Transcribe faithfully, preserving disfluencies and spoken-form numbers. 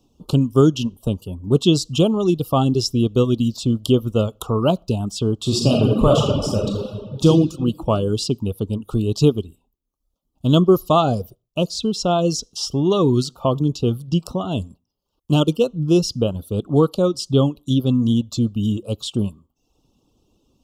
convergent thinking, which is generally defined as the ability to give the correct answer to standard questions that don't require significant creativity. And number five, exercise slows cognitive decline. Now, to get this benefit, workouts don't even need to be extreme.